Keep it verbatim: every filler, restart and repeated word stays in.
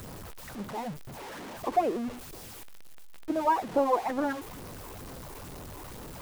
Okay. Okay. You know what? So everyone,